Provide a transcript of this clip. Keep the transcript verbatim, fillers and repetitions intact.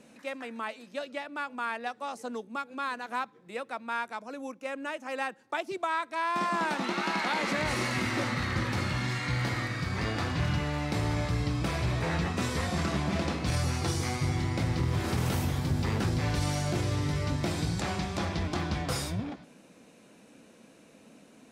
เกมใหม่ๆอีกเยอะแยะมากมายแล้วก็สนุกมากๆนะครับเดี๋ยวกลับมากับฮอลลีวูดเกมไนท์ไทยแลนด์ไปที่บาร์กันไปเชิญ